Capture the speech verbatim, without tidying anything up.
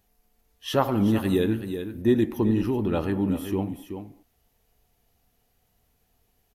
Charles Myriel, dès les premiers jours de la Révolution,